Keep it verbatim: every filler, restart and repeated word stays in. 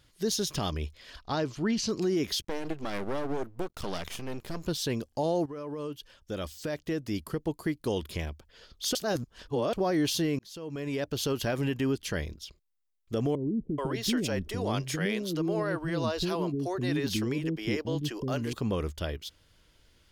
This is Tommy. I've recently expanded my railroad book collection encompassing all railroads that affected the Cripple Creek Gold Camp. So that's why you're seeing so many episodes having to do with trains. The more research I do on trains, the more I realize how important it is for me to be able to understand locomotive types.